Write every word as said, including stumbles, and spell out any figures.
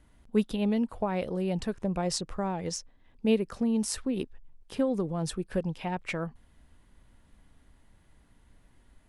We came in quietly and took them by surprise, made a clean sweep, killed the ones we couldn't capture.